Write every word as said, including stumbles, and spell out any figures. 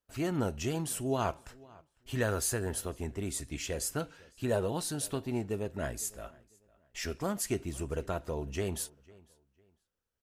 на Джеймс Уат хиляда седемстотин тридесет и шеста до хиляда осемстотин и деветнадесета. Шотландският изобретател Джеймс